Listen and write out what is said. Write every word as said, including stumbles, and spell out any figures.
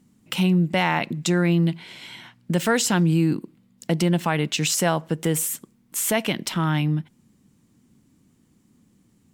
came back during the first time you identified it yourself, but this second time,